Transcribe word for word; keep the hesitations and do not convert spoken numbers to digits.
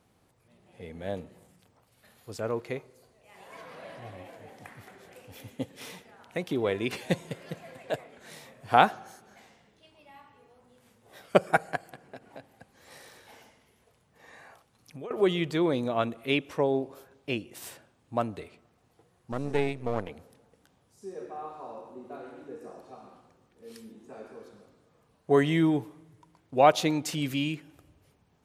Amen. Was that okay? Yeah. Thank you, Weili. Huh? Keep it up. What were you doing on April eighth, Monday? Monday morning. Were you watching T V